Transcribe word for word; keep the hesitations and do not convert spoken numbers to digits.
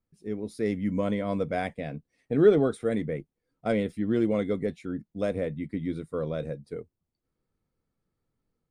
It will save you money on the back end. And it really works for any bait. I mean, if you really want to go get your lead head, you could use it for a lead head too.